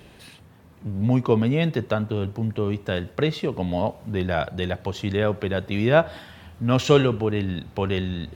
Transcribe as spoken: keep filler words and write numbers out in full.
muy conveniente, tanto desde el punto de vista del precio como de la, de la posibilidad de operatividad, no solo por el, por el